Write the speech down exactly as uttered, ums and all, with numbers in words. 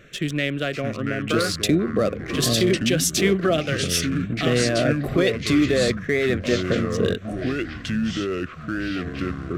whose names I don't remember. Just two brothers. Just two, just two brothers. They uh, quit due to creative differences. Quit due to creative differences.